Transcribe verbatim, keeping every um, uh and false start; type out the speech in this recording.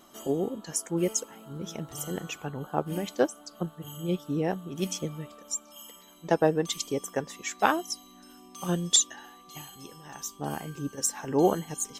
Info, dass du jetzt eigentlich ein bisschen Entspannung haben möchtest und mit mir hier meditieren möchtest. Und dabei wünsche ich dir jetzt ganz viel Spaß und äh, ja, wie immer erstmal ein liebes Hallo und herzlich